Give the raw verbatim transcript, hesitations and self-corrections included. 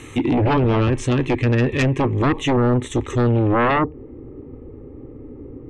here on the right side you can enter what you want to convert